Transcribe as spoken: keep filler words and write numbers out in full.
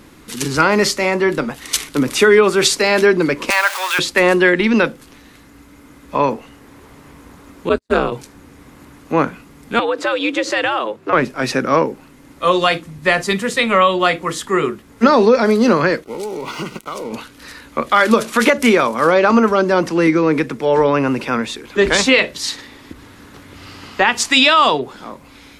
The design is standard, the, the materials are standard, the mechanicals are standard, even the... Oh. What's oh? What? No, what's oh? You just said oh. No, I, I said oh. Oh, like that's interesting, or oh, like we're screwed? No, look, I mean, you know, hey, whoa, oh. All right, look, forget the O, all right? I'm going to run down to legal and get the ball rolling on the countersuit, okay? The chips. That's the O. Oh.